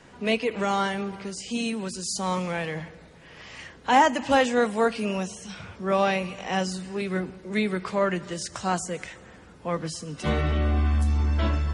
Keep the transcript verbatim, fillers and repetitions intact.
make it rhyme because he was a songwriter. I had the pleasure of working with Roy as we re- re-recorded this classic Orbison tune.